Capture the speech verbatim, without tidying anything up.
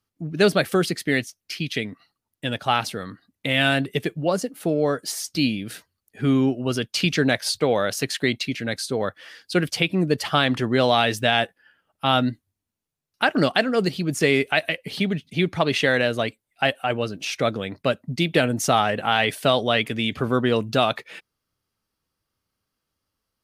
that was my first experience teaching in the classroom. And if it wasn't for Steve, who was a teacher next door, a sixth grade teacher next door, sort of taking the time to realize that, um, I don't know. I don't know that he would say, I, I he would, he would probably share it as like, I, I wasn't struggling, but deep down inside, I felt like the proverbial duck